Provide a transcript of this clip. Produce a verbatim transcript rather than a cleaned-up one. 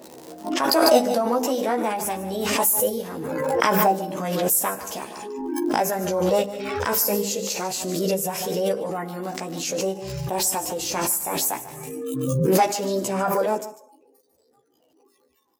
حتی اقدامات ایران در زمینه هسته‌ای هم اولین هایی را ثبت کرد. از آن جمله افزایش چشمگیر ذخیره اورانیوم غنی شده در سطح شصت درصد و چنین تحولات